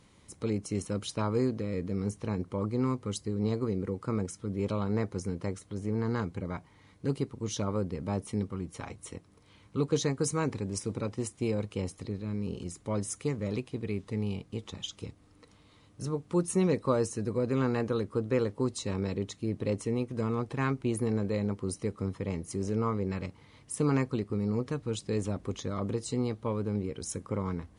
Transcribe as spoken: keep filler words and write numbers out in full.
S policije saopštavaju da je demonstrant poginuo pošto je u njegovim rukama eksplodirala nepoznata eksplozivna naprava dok je pokušavao da je baci na policajce. Lukašenko smatra da su protesti orkestrirani iz Poljske, Velike Britanije i Češke. Zbog pucnjave koja se dogodila nedaleko od Bele kuće, američki predsjednik Donald Trump iznenada je napustio konferenciju za novinare samo nekoliko minuta pošto je započeo obraćanje povodom virusa korona.